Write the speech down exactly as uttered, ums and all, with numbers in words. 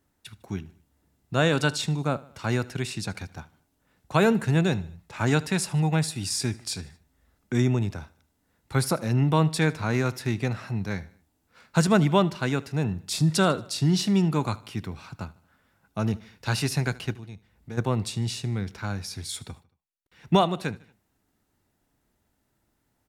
십구 일. 나의 여자친구가 다이어트를 시작했다. 과연 그녀는 다이어트에 성공할 수 있을지 의문이다. 벌써 N번째 다이어트이긴 한데 하지만 이번 다이어트는 진짜 진심인 것 같기도 하다. 아니, 다시 생각해보니 매번 진심을 다했을 수도. 뭐 아무튼